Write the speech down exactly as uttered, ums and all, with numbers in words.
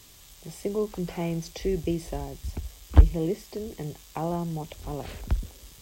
The single contains two B-sides, Nihilistin and Allah Mot Allah.